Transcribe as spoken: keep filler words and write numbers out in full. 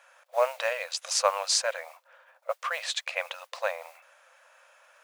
One day, as the sun was setting, a priest came to the plain.